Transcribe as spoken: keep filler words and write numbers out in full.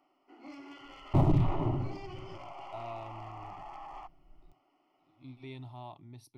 Um, Leonhardt, Mister